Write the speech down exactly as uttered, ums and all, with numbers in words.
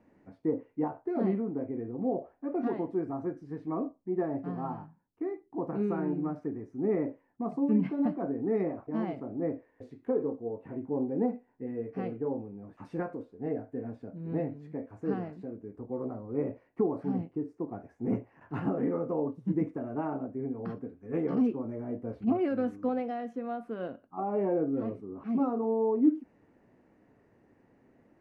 してやってはみるんだけれども、やっぱりこう途中で挫折してしまうみたいな人が結構たくさんいましてですね、まあそういった中でね、山口さんね、しっかりとこうキャリコンでね、えー、この業務の柱としてねやってらっしゃってね、しっかり稼いでらっしゃるというところなので、今日はその秘訣とかですね、あのいろいろとお聞きできたらななんていうふうに思ってるんでね、よろしくお願いいたします。はい、よろしくお願いします。はい、ありがとうございます。まああのゆき